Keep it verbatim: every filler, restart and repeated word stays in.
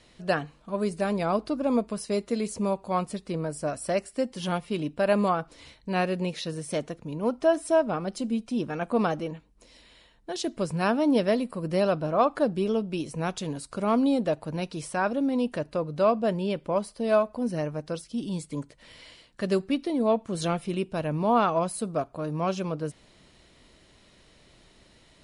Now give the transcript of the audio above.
Dan. Ovo izdanje Autograma posvetili smo koncertima za sekstet Jean-Philippe Rameau. Narednih šezdesetak minuta sa vama će biti Ivana Komadina. Naše poznavanje velikog dela baroka bilo bi značajno skromnije da kod nekih savremenika tog doba nije postojao konzervatorski instinkt. Kada je u pitanju opus Jean-Philippe Rameau, osoba koju možemo da